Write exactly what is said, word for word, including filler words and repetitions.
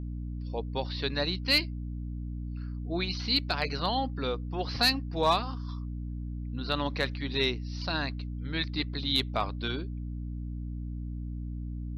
proportionnalité, où ici, par exemple, pour cinq poires, nous allons calculer cinq multiplié par deux,